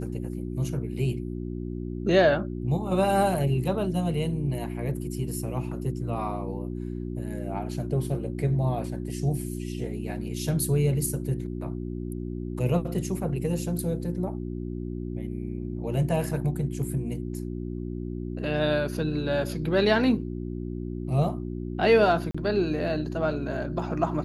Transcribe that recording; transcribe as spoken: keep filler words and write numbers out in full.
كده اتناشر بالليل. يا المهم بقى الجبل ده مليان حاجات كتير الصراحة تطلع و... آه، علشان توصل للقمة عشان تشوف ش... يعني الشمس وهي لسه بتطلع. جربت تشوف قبل كده الشمس وهي بتطلع من ولا انت اخرك ممكن تشوف في النت؟ آه، في ال- في الجبال يعني. اه. ايوه، في الجبال اللي اللي تبع البحر الاحمر